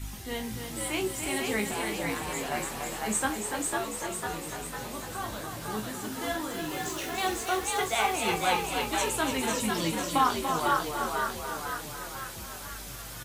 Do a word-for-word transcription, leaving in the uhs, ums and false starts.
Then say sanitary access is some some some some some with color, with disability, it's trans folks today. Like this is something that's usually fought for.